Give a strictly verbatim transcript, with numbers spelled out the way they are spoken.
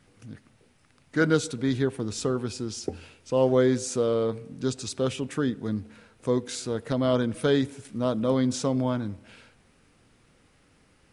Goodness to be here for the services. It's always uh, just a special treat when folks uh, come out in faith, not knowing someone, and